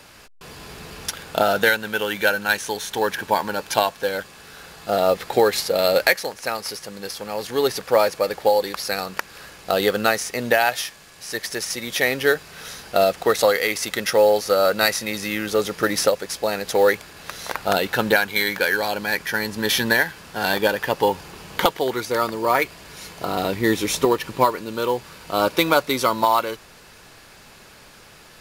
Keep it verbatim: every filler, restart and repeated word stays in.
Uh, there in the middle you got a nice little storage compartment up top there. Uh, of course, uh, excellent sound system in this one. I was really surprised by the quality of sound. Uh, you have a nice in-dash six disc C D changer. Uh, of course, all your A C controls, uh, nice and easy to use. Those are pretty self-explanatory. Uh, you come down here, you got your automatic transmission there. I uh, got a couple cup holders there on the right. Uh, here's your storage compartment in the middle. Uh, thing about these Armada